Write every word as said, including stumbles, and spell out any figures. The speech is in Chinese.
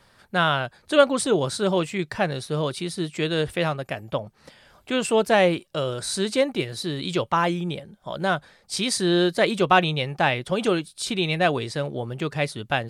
那这段故事我事后去看的时候，其实觉得非常的感动。就是说在呃时间点是一九八一年、哦、那其实在一九八零年代，从一九七零年代尾声我们就开始办